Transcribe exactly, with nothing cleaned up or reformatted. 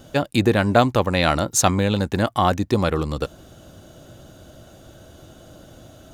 ഇത് രണ്ടാം തവണയാണ് സമ്മേളനത്തിന് ആതിഥ്യമരുളുന്നത്.